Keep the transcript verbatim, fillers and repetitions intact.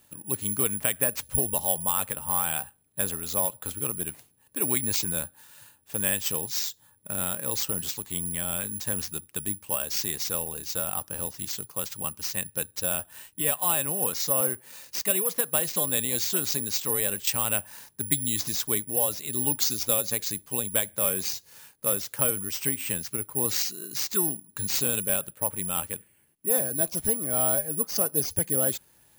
looking good. In fact, that's pulled the whole market higher as a result because we've got a bit of bit of weakness in the financials. Uh, elsewhere, I'm just looking uh, in terms of the, the big players. C S L is uh, up a healthy, sort of close to one percent. But uh, yeah, iron ore. So, Scuddy, what's that based on then? You've sort of seen the story out of China. The big news this week was it looks as though it's actually pulling back those those COVID restrictions, but of course, still concerned about the property market. Yeah, and that's the thing. Uh, it looks like there's speculation